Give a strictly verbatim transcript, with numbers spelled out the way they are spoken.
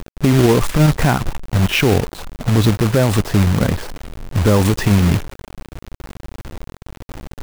He wore a fur cap and shorts and was of the Velveteen race, Velveteeny.